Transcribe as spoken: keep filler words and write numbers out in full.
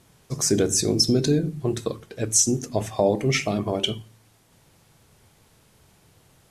Oxidationsmittel und wirkt ätzend auf Haut und Schleimhäute.